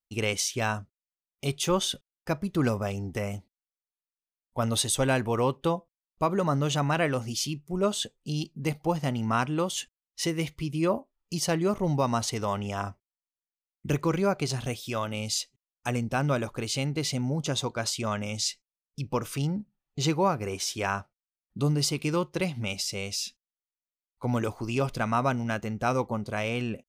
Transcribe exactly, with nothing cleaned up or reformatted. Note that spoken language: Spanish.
Iglesia. Hechos capítulo veinte. Cuando cesó el alboroto, Pablo mandó llamar a los discípulos y, después de animarlos, se despidió y salió rumbo a Macedonia. Recorrió aquellas regiones, alentando a los creyentes en muchas ocasiones, y por fin llegó a Grecia, donde se quedó tres meses. Como los judíos tramaban un atentado contra él